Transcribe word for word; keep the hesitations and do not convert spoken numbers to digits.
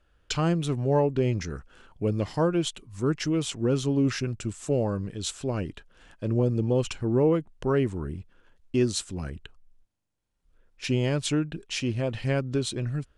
Times of moral danger, when the hardest virtuous resolution to form is flight, and when the most heroic bravery is flight. She answered she had had this in her